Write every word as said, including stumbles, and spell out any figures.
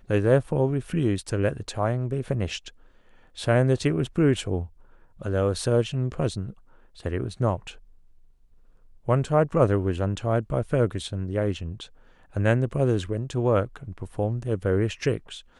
They therefore refused to let the tying be finished, saying that it was brutal, although a surgeon present said it was not. One tied brother was untied by Ferguson, the agent, and then the brothers went to work and performed their various tricks